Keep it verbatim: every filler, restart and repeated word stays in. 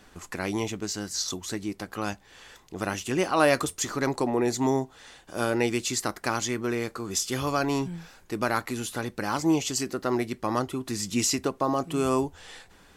v krajině, že by se sousedi takhle vraždili, ale jako s příchodem komunismu největší statkáři byli jako vystěhovaný, hmm. ty baráky zůstaly prázdní, ještě si to tam lidi pamatujou, ty zdi si to pamatujou.